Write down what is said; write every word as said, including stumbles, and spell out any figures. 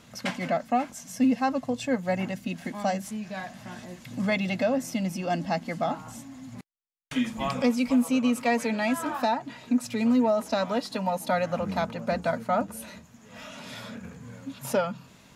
with your dart frogs. So you have a culture of ready to feed fruit flies ready to go as soon as you unpack your box. As you can see, these guys are nice and fat, extremely well established and well started little captive bred dart frogs. So